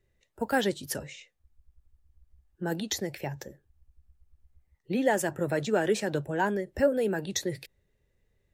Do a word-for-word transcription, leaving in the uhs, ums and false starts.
Pokażę ci coś. Magiczne kwiaty. Lila zaprowadziła Rysia do polany pełnej magicznych kwiatów.